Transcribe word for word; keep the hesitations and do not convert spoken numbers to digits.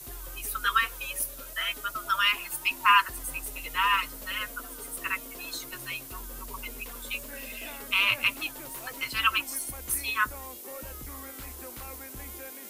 isso não é visto, né? Quando não é respeitada essa sensibilidade, né? Todas essas características aí que eu, eu comentei contigo, é, é que geralmente se